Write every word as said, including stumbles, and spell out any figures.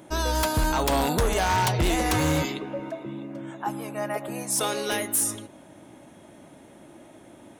I want who ya be. Are you gonna kiss sunlight?